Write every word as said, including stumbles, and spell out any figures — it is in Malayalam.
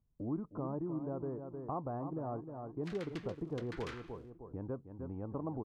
ഒരു കാര്യവുമില്ലാതെ ആ ബാങ്കിലെ ആൾ എന്റെ അടുത്ത് തട്ടിക്കയറിയപ്പോൾ എന്റെ നിയന്ത്രണം പോയി.